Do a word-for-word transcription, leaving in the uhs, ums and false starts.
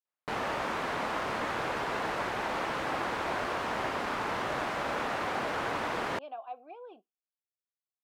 You know, I really